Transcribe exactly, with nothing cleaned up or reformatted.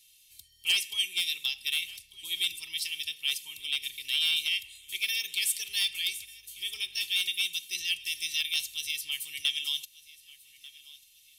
price point की अगर बात करें तो कोई भी इन्फॉर्मेशन अभी तक प्राइस पॉइंट को लेकर के नहीं आई है, लेकिन अगर गेस करना है प्राइस, मेरे को लगता है कहीं ना कहीं बत्तीस हज़ार तैंतीस हज़ार के आसपास ये स्मार्टफोन इंडिया में लॉन्च